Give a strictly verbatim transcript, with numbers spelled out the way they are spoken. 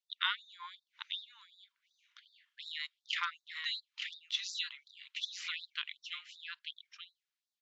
چیزی داریم دیگه، چیزایی داریم، کیفیت داریم، جنسیت داریم، چون